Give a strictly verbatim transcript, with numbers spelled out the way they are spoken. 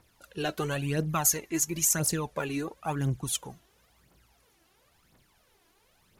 La tonalidad base es grisáceo pálido a blancuzco.